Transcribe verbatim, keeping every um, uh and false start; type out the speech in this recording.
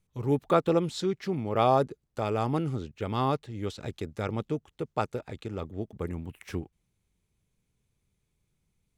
روپکاتلم سۭتۍ چھُ مُراد تالامن ہنٛز جماعت یُس اکہِ دھرمتک تہٕ پتہٕ اکہِ لغوُک بنیوٚمُت چھُ۔